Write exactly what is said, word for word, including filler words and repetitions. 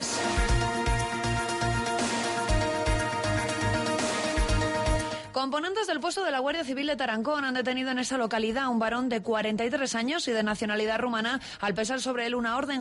Componentes del puesto de la Guardia Civil de Tarancón han detenido en esa localidad a un varón de cuarenta y tres años y de nacionalidad rumana al pesar sobre él una orden